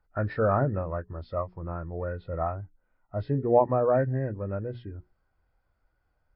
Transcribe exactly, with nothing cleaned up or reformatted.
"I'm sure I am not like myself when I am away," said I. "I seem to want my right hand when I miss you."